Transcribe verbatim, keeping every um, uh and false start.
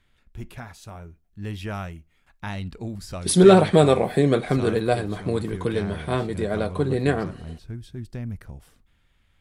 Picasso, Leger, and also بسم الله الرحمن الرحيم. الحمد لله المحمود بكل المحامد على كل النعم.